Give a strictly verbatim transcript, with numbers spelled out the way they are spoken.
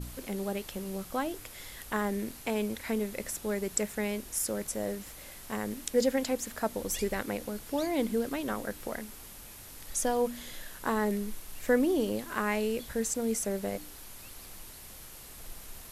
and what it can look like, um, and kind of explore the different sorts of, um, the different types of couples who that might work for and who it might not work for. So um, for me, I personally serve it